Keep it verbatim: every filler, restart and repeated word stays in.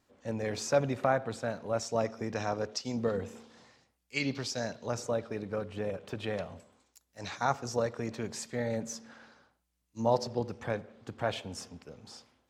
and they're seventy-five percent less likely to have a teen birth, eighty percent less likely to go jail, to jail, and half as likely to experience multiple dep- depression symptoms.